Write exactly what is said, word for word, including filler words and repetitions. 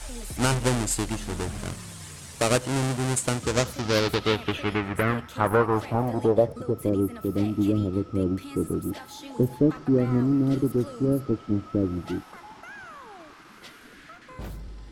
محو موسیقی شده بودم. فقط اینو میدونستم که وقتی وارد قصه شده بودم هوا روشن بود و وقتی که خارج شدم دیگه هوا تاریک شده بود. استاد سیاهانی مرد بسیار خوشمزه‌ای بود.